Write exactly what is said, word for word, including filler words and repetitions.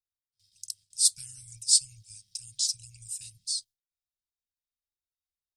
The sparrow and the songbird danced along the fence.